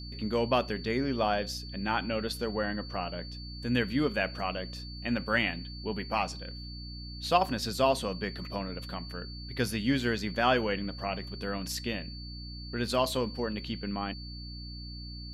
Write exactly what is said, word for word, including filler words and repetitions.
they can go about their daily lives and not notice they're wearing a product, then their view of that product and the brand will be positive. Softness is also a big component of comfort because the user is evaluating the product with their own skin, but it's also important to keep in mind